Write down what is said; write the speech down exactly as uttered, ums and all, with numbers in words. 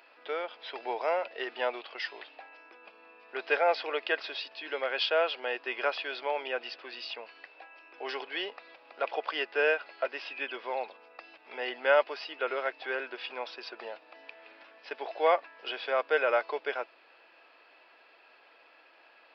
sur Beaurain et bien d'autres choses. Le terrain sur lequel se situe le maraîchage m'a été gracieusement mis à disposition. Aujourd'hui, la propriétaire a décidé de vendre, mais il m'est impossible à l'heure actuelle de financer ce bien. C'est pourquoi j'ai fait appel à la coopérative.